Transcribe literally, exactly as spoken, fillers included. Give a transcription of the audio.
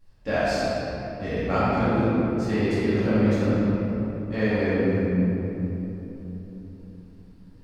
deres øh, bankpakke ud til, til ældre mennesker. Øhm,